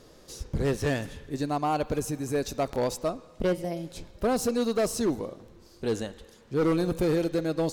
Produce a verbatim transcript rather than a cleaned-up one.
Presente. Edinamária Precidizete da Costa. Presente. Francinildo da Silva. Presente. Gerolino Ferreira de Mendonça